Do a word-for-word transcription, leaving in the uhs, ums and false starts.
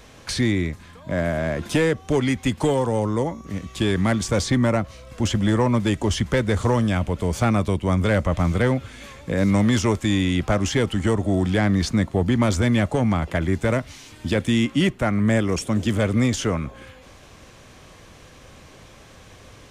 και πολιτικό ρόλο, και μάλιστα σήμερα που συμπληρώνονται είκοσι πέντε χρόνια από το θάνατο του Ανδρέα Παπανδρέου, ε, νομίζω ότι η παρουσία του Γιώργου Λιάννη στην εκπομπή μας δένει ακόμα καλύτερα, γιατί ήταν μέλος των κυβερνήσεων